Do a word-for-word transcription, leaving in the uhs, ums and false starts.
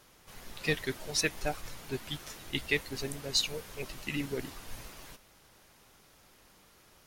Quelques concept art de Pete et quelques animations ont été dévoilés.